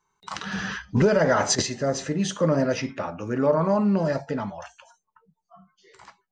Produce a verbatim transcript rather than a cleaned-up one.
Due ragazze si trasferiscono nella città dove il loro nonno è appena morto.